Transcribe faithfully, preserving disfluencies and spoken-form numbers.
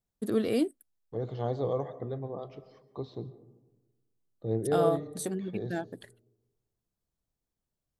بتقول ايه؟ بقولك مش عايز ابقى اروح اكلمها بقى نشوف القصة دي. طيب ايه اه، رأيك ده شيء مهم في جدا على اسم فكرة.